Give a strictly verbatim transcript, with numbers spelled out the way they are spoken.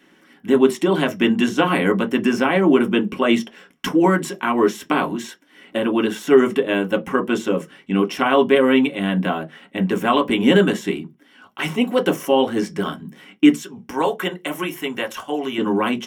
there would still have been desire, but the desire would have been placed towards our spouse, and it would have served uh, the purpose of, you know, childbearing and uh, and developing intimacy. I think what the fall has done, it's broken everything that's holy and righteous